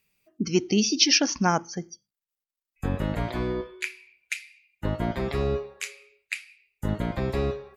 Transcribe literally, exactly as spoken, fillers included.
две тысячи шестнадцать.